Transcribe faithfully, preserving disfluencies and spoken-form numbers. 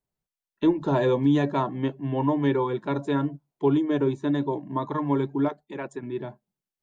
Ehunka edo milaka monomero elkartzean, polimero izeneko makromolekulak eratzen dira.